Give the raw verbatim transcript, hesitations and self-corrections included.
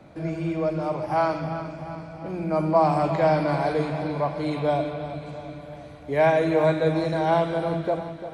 والأرحام إن الله كان عليكم رقيبا. يا أيها الذين آمنوا اتقوا